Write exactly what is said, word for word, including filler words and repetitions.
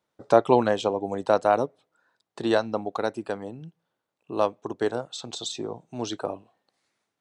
L'espectacle uneix a la comunitat àrab, triant democràticament la propera sensació musical.